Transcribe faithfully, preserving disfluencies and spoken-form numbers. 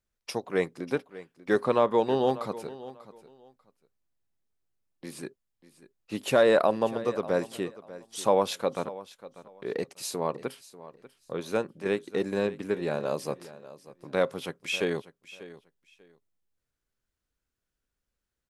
Çok renklidir. Gökhan abi onun on katı. Dizi. Hikaye anlamında da belki Savaş kadar e, etkisi vardır. O yüzden direkt elinebilir yani Azat. Burada yapacak bir şey yok.